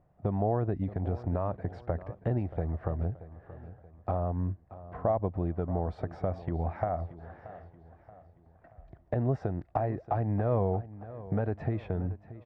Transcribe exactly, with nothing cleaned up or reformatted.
the more that you can just not expect anything from it, um, probably the more success you will have. And listen, I, I know meditation